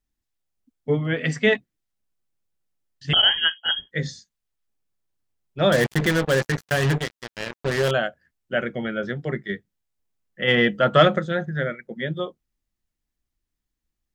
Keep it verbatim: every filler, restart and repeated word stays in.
Pues, es que, sí, es, no, es que me parece extraño que, que me hayas podido la, la recomendación porque eh, a todas las personas que se la recomiendo,